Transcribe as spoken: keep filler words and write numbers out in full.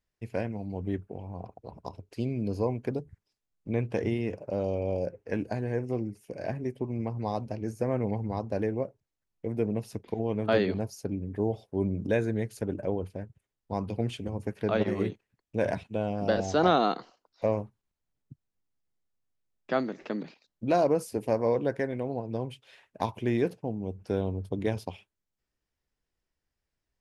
فاهم، هما بيبقوا حاطين نظام كده ان انت ايه، آه الاهلي هيفضل في اهلي طول مهما عدى عليه الزمن ومهما عدى عليه الوقت، يفضل بنفس القوة ونفضل ايوه بنفس الروح ولازم يكسب الاول، فاهم. ما عندهمش اللي هو فكرة بقى ايوه ايه، ايوه. لا احنا بس انا اه كمل كمل. لا بس فبقول لك يعني ان هم ما عندهمش عقليتهم مت... متوجهة صح.